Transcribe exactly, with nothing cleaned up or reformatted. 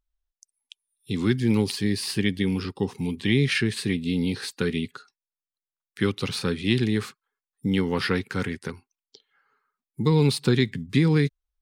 И выдвинулся из среды мужиков мудрейший среди них старик. Петр Савельев, не уважай корыта. Был он старик белый,